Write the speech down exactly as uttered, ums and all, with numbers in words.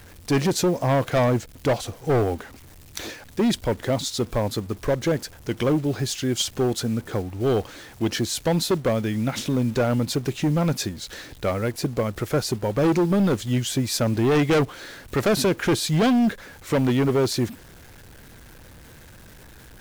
digital archive dot org. These podcasts are part of the project The Global History of Sport in the Cold War, which is sponsored by the National Endowment of the Humanities, directed by Professor Bob Edelman of U C San Diego, Professor Chris Young from the University of